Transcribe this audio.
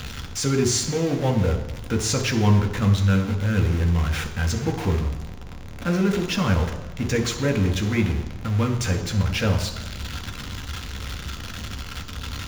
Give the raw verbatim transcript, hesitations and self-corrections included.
So it is small wonder that such a one becomes known early in life as a bookworm. As a little child, he takes readily to reading and won't take to much else.